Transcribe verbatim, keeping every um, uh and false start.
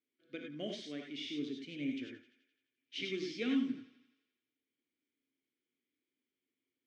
but most likely she was a teenager. She was young.